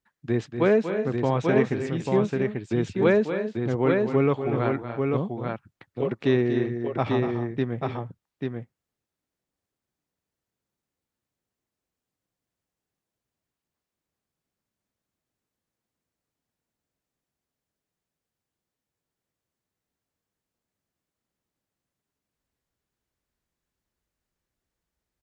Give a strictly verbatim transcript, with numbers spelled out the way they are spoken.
Después, después me pongo a hacer ejercicio, hacer ejercicio después, después me vuelvo, vuelvo a jugar, vuelvo a jugar. Porque, porque, ajá, ajá, dime, ajá, dime.